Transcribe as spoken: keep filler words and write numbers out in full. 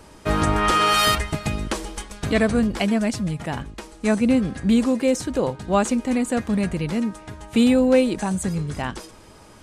여러분 안녕하십니까? 여기는 미국의 수도 워싱턴에서 보내드리는 브이오에이 방송입니다.